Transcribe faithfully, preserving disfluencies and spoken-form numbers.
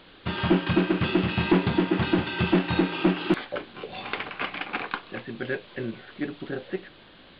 That's a beautiful trick.